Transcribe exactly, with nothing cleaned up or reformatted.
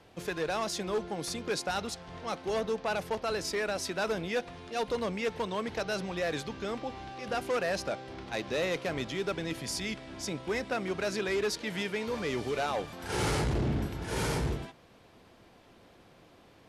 O federal assinou com cinco estados um acordo para fortalecer a cidadania e a autonomia econômica das mulheres do campo e da floresta. A ideia é que a medida beneficie cinquenta mil brasileiras que vivem no meio rural.